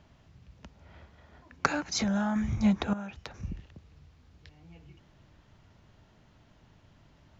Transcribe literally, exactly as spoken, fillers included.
как дела эдуард